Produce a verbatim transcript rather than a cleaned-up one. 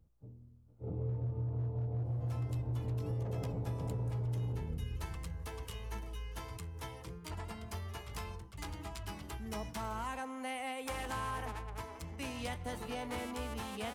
No paran de llegar, billetes vienen y billetes